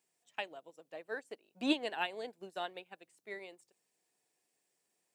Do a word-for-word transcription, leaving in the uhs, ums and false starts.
high levels of diversity. Being an island, Luzon may have experienced